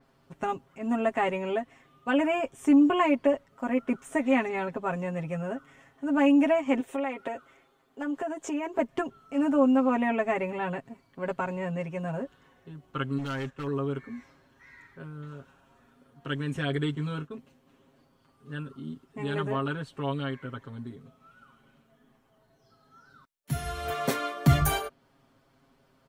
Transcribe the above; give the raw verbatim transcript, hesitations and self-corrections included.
നടത്താം എന്നുള്ള കാര്യങ്ങളിൽ വളരെ സിമ്പിളായിട്ട് കുറേ ടിപ്സൊക്കെയാണ് ഞങ്ങൾക്ക് പറഞ്ഞു തന്നിരിക്കുന്നത്. അത് ഭയങ്കര ഹെൽപ്ഫുള്ളായിട്ട് നമുക്കത് ചെയ്യാൻ പറ്റും എന്ന് തോന്നുന്ന പോലെയുള്ള കാര്യങ്ങളാണ് ഇവിടെ പറഞ്ഞു തന്നിരിക്കുന്നത്. പ്രഗ്നൻ്റ് ആയിട്ടുള്ളവർക്കും പ്രഗ്നൻസി ആഗ്രഹിക്കുന്നവർക്കും ഞാൻ ഈ ഞാൻ വളരെ സ്ട്രോങ് ആയിട്ട് റെക്കമെൻഡ് ചെയ്യുന്നു.